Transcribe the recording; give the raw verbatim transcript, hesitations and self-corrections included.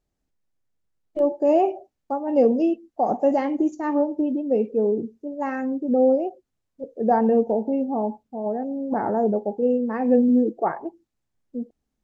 thì ok. Còn mà nếu như có thời gian đi xa hơn thì đi về kiểu cái làng cái đồi ấy, đoàn đường có khi họ họ đang bảo là nó có cái má rừng ngự quản ấy.